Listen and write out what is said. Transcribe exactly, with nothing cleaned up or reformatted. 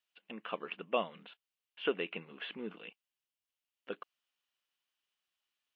and covers the bones, so they can move smoothly. The